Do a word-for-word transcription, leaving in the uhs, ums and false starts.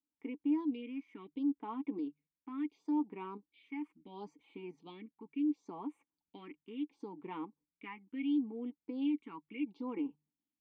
कृपया मेरे shopping cart में पाँच सौ ग्राम chef boss schezwan cooking sauce और एक सौ ग्राम कैडबरी मूल पेय चॉकलेट जोड़ें।